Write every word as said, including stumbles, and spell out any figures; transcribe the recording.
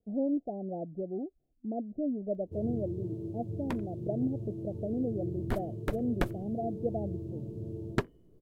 ಹೂನ್ ಸಾಮ್ರಾಜ್ಯವು ಮಧ್ಯಯುಗದ ಕೊನೆಯಲ್ಲಿ ಅಸ್ಸಾಂನ ಬ್ರಹ್ಮಪುತ್ರ ಕಣಿವೆಯಲ್ಲಿದ್ದ ಒಂದು ಸಾಮ್ರಾಜ್ಯವಾಗಿತ್ತು.